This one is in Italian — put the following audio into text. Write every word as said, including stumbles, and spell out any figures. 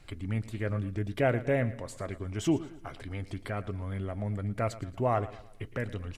che dimenticano di dedicare tempo a stare con Gesù, altrimenti cadono nella mondanità spirituale e perdono il